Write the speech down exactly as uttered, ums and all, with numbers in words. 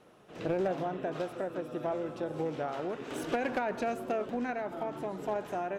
relevante despre Festivalul Cerbul de Aur. Sper că această punere față în față a